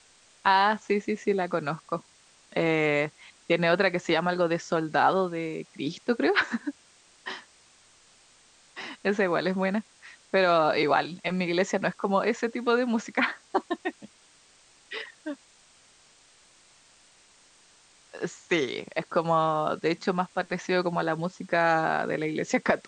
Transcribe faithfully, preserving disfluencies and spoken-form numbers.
Ah, sí, sí, sí, la conozco. Eh, tiene otra que se llama algo de Soldado de Cristo, creo. Esa igual es buena. Pero igual, en mi iglesia no es como ese tipo de música. Sí, es como, de hecho, más parecido como a la música de la iglesia